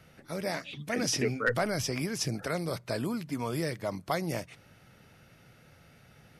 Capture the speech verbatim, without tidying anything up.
Ahora, ¿van a, sen- ¿van a seguir centrando hasta el último día de campaña